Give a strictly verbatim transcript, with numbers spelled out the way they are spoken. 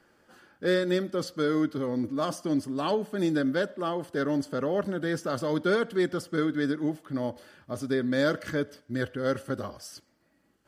Äh, nehmt das Bild und lasst uns laufen in dem Wettlauf, der uns verordnet ist. Also auch dort wird das Bild wieder aufgenommen. Also ihr merkt, wir dürfen das.